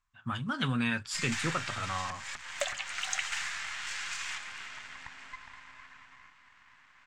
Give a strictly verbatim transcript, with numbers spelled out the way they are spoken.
まあ今でもね、すでに強かったからな。